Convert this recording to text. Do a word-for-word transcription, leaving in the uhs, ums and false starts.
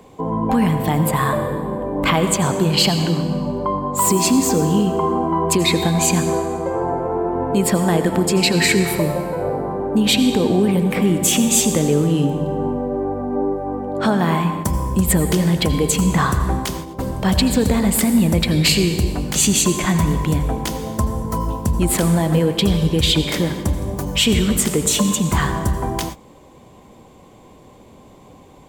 不染繁杂，抬脚便上路，随心所欲就是方向。你从来都不接受束缚，你是一朵无人可以牵系的流云。后来你走遍了整个青岛，把这座待了三年的城市细细看了一遍。你从来没有这样一个时刻是如此的亲近它。